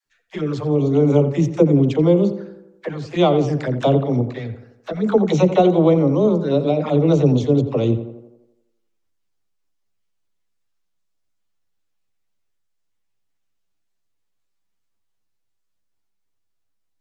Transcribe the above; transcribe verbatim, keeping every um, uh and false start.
Digo, no somos los grandes artistas, ni mucho menos, pero sí a veces cantar como que, también como que saca algo bueno, ¿no? De- de- Algunas emociones por ahí.